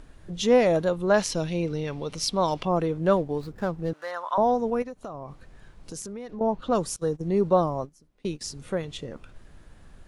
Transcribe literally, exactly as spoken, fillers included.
Jed of Lesser Helium with a small party of nobles accompanied them all the way to Thark to cement more closely the new bonds of peace and friendship.